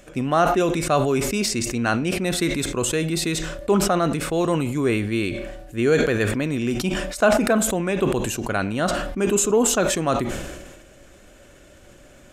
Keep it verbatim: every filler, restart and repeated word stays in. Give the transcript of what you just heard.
Εκτιμάται ότι θα βοηθήσει στην ανίχνευση της προσέγγισης των θανατηφόρων γιου έι βι. Δύο εκπαιδευμένοι λύκοι στάλθηκαν στο μέτωπο της Ουκρανίας με τους Ρώσους αξιωματικούς